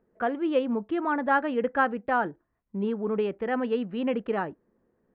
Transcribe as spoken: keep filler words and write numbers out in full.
கல்வியை முக்கியமானதாக எடுக்காவிட்டால் நீ உன்னுடைய திறமையை வீணடிக்கிறாய்.